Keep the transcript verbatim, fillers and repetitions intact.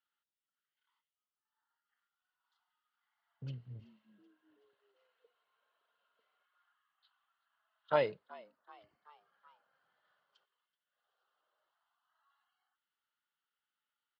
うんうん。はい。